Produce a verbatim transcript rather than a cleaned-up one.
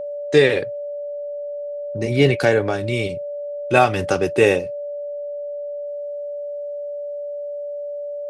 で、で、家に帰る前にラーメン食べて